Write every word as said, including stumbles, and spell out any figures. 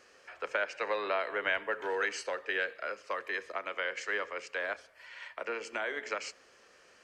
The festival uh, remembered Rory's thirtieth, uh, thirtieth anniversary of his death, and it is now exist